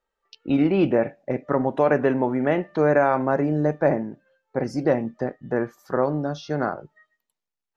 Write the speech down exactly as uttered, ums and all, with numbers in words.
Il leader e promotore del movimento era Marine Le Pen, presidente del Front National.